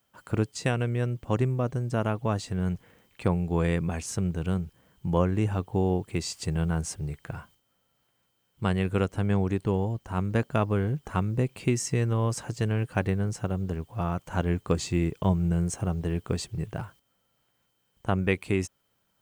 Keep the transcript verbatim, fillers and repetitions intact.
그렇지 않으면 버림받은 자라고 하시는 경고의 말씀들은 멀리하고 계시지는 않습니까? 만일 그렇다면 우리도 담뱃갑을 담배 케이스에 넣어 사진을 가리는 사람들과 다를 것이 없는 사람들일 것입니다. 담배 케이스